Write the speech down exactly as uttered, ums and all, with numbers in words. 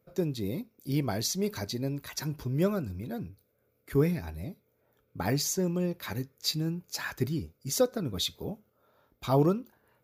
든지 이 말씀이 가지는 가장 분명한 의미는 교회 안에 말씀을 가르치는 자들이 있었다는 것이고, 바울은